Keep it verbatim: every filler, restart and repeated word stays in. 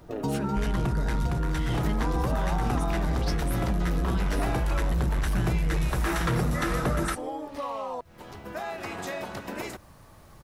from the Enneagram, and you'll find these characters in your life and family.